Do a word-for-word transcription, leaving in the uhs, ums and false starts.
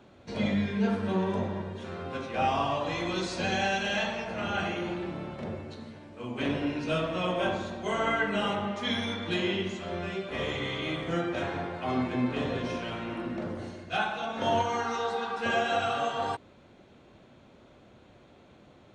You'd have thought that Yahweh was sad and crying. The winds of the west were not too pleased, so they gave her back on condition that the mortals would tell.